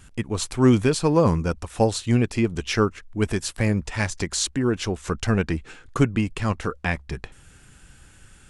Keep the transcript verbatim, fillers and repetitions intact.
It was through this alone that the false unity of the church, with its fantastic spiritual fraternity, could be counteracted.